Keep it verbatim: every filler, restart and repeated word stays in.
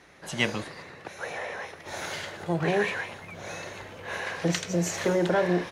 Sige, bro. Okay. Let's just kill it, bravo.